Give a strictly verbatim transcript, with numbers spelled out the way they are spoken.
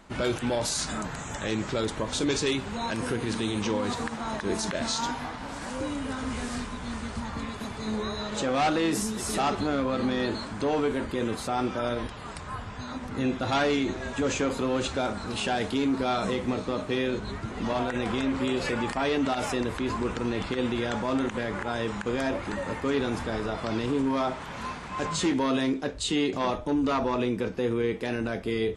Both moss in close proximity, and cricket is being enjoyed to its best. चवालीस सातवें over में दो wicket के नुकसान पर इंतहाई जोशो खरोश का शायकीन का एक मरतबा फिर बॉलर ने गेंद की, उसे दिफाई अंदाज से नफीस बुटर ने खेल दिया। बॉलर बैक ड्राइव बगैर कोई रन का इजाफा नहीं हुआ। अच्छी बॉलिंग, अच्छी और उम्दा बॉलिंग करते हुए कनाडा के